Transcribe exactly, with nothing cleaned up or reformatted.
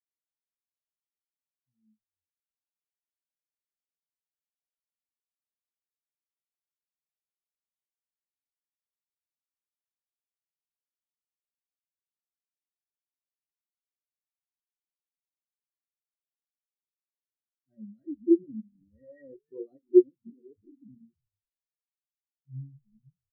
Hum. Ah, imagino, é, chorar criança é outro mundo. Uhum.